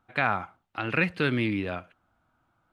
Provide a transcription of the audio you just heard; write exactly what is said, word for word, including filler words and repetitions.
acá, al resto de mi vida.